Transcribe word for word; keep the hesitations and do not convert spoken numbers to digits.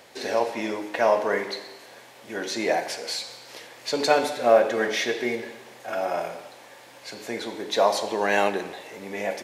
to help you calibrate your Z-axis. Sometimes uh, during shipping, uh, some things will get jostled around and, and you may have to